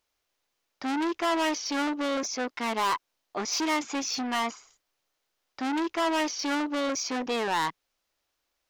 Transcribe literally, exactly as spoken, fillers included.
富川消防署からお知らせします。富川消防署では、